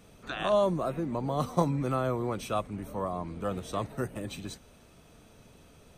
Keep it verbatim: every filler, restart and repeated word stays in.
that? Um, I think my mom and I, we went shopping before, um, during the summer, and she just